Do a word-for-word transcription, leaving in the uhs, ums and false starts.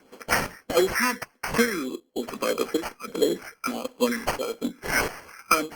Now, we've had two autobiographies, I believe, uh, one in Slogan. Um,